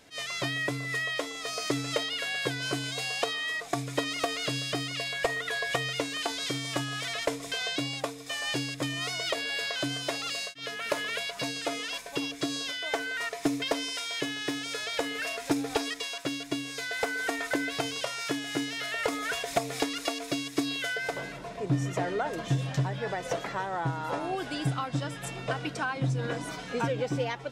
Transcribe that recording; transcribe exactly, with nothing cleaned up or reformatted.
This is our lunch out here by Sakara. Oh, these are just appetizers. These are just the appetizers.